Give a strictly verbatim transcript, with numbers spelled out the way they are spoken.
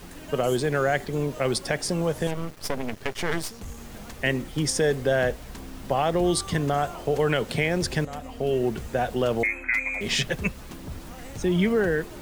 but I was interacting, I was texting with him, sending him pictures, and he said that bottles cannot hold, or no, cans cannot hold that level of information. So you were